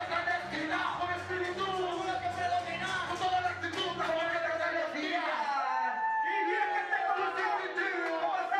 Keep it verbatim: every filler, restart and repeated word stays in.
Con espíritu, seguro que me dominas, con toda la actitud, como que te